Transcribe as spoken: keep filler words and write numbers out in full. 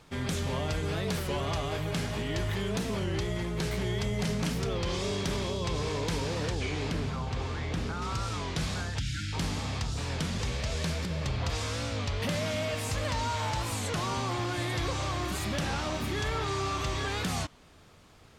Twilight fog, you can play the king's role. It's not so real, the smell of you.